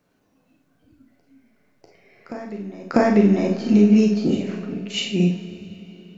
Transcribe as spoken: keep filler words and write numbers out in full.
кабельное телевидение включи